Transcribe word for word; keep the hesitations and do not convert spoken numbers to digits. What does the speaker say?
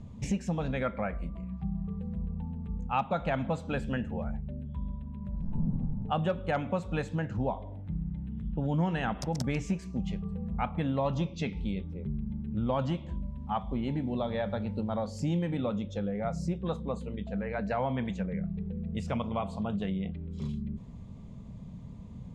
Basic समझने का try कीजिए। आपका कैंपस प्लेसमेंट हुआ है। अब जब कैंपस प्लेसमेंट हुआ तो उन्होंने आपको बेसिक्स पूछे थे, आपके लॉजिक चेक किए थे। लॉजिक आपको ये भी बोला गया था कि तुम्हारा सी में भी लॉजिक चलेगा, सी प्लस प्लस में भी चलेगा, जावा में भी चलेगा। इसका मतलब आप समझ जाइए